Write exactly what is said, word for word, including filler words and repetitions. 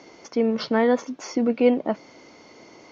dem Schneidersitz zu übergehen. Er